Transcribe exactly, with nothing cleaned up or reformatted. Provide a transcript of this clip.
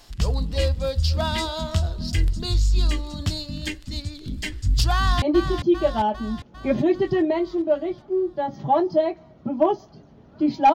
Don't ever trust Miss Unity. Try in die Kritik geraten. Geflüchtete Menschen berichten, dass Frontex bewusst die Schlau